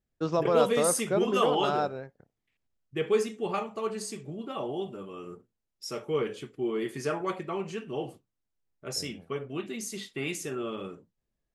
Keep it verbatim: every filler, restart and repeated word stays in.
Os Depois veio laboratórios ficando segunda milionários, onda. né, cara? Depois empurraram um tal de segunda onda, mano. Sacou? Tipo, e fizeram lockdown de novo. Assim, É. foi muita insistência no,